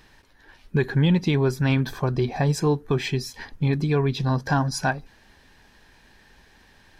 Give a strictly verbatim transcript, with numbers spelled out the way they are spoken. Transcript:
The community was named for the hazel bushes near the original town site.